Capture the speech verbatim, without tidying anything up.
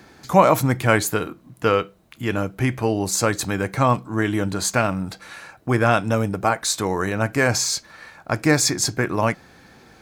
Quite often the case that, that you know, people say to me they can't really understand without knowing the backstory. And I guess, I guess it's a bit like